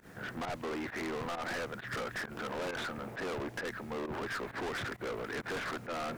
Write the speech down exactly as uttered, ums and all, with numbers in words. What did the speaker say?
It's my belief he will not have instructions unless and until we take a move which will force the government. If this were done,